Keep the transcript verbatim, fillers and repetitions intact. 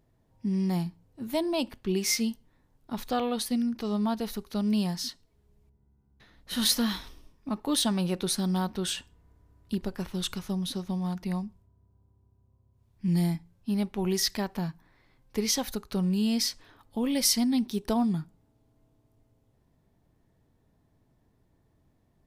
Ναι, δεν με εκπλήσει. Αυτό άλλωστε είναι το δωμάτιο αυτοκτονίας. Σωστά, ακούσαμε για τους θανάτους, είπα καθώς καθόμουν στο δωμάτιο. Ναι, είναι πολύ σκάτα. Τρεις αυτοκτονίες, όλες έναν κοιτώνα.